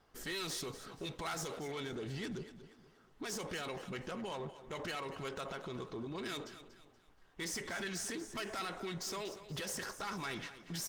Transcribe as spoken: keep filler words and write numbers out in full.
defenso, um Plaza Colônia da vida, mas é o Penharol que vai ter a bola, é o Penharol que vai estar atacando a todo momento. Esse cara, ele sempre vai estar na condição de acertar mais, de